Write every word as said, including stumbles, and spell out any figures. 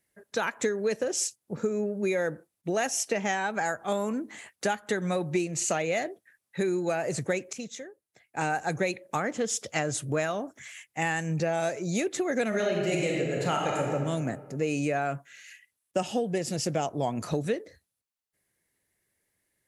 doctor with us, who we are blessed to have, our own Doctor Mobeen Syed, who uh, is a great teacher, uh, a great artist as well. And uh, you two are going to really dig into the topic of the moment, the uh, the whole business about long COVID,